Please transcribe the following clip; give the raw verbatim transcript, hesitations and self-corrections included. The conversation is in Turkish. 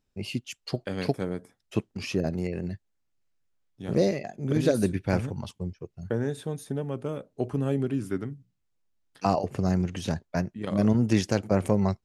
E, Hiç çok Evet, çok evet. tutmuş yani yerini. Ya Ve ben en, güzel de bir Hı hı. performans koymuş ortaya. Ben en son sinemada Oppenheimer'ı izledim. Aa, Oppenheimer güzel. Ben ben Ya, onun dijital performans